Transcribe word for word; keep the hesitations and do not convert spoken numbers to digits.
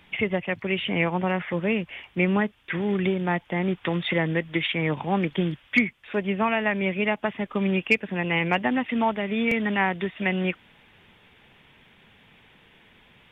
C'est-à-dire que pour les chiens errants dans la forêt, mais moi, tous les matins, ils tombent sur la meute de chiens errants, mais qu'ils puent. Soi-disant, là, la mairie, là, passe un communiqué, parce qu'on en a, madame, la fait mort d'aller, on en a deux semaines,